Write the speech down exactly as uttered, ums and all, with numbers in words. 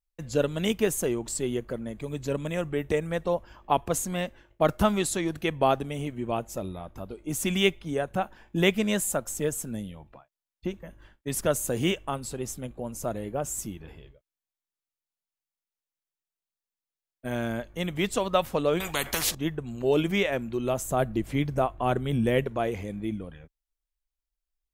Germany के सहयोग से ये करने, क्योंकि जर्मनी और ब्रिटेन में तो आपस में प्रथम विश्व युद्ध के बाद में ही विवाद चल रहा था, तो इसीलिए किया था, लेकिन ये सक्सेस नहीं हो पाया। ठीक है, तो इसका सही आंसर इसमें कौन सा रहेगा? सी रहेगा। इन which of the following battles did मौलवी Ahmadullah Shah defeat the army led by Henry Lawrence?